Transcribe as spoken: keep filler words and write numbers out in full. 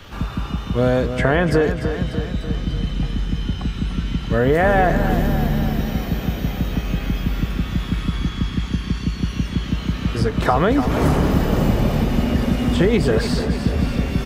What? Transit. Where you at? Is it coming? Jesus.